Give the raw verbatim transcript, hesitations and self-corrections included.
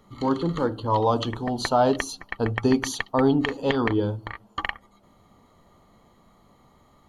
Important archaeological sites and digs are in the area.